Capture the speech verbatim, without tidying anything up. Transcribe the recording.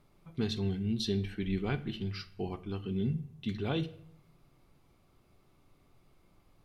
Abmessungen sind für die weiblichen Sportlerinnen die gleichen.